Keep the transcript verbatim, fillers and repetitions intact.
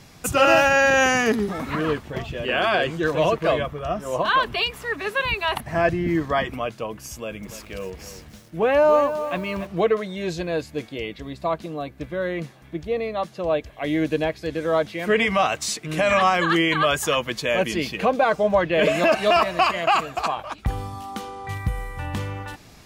Really appreciate yeah, it. Yeah, you're welcome. Up with us. You're welcome. Oh, thanks for visiting us. How do you rate my dog's sledding skills? Well, I mean, what are we using as the gauge? Are we talking like the very beginning up to like, are you the next Iditarod champion? Pretty much. Mm. Can I win myself a championship? Let's see. Come back one more day. You'll, you'll be in the champion spot.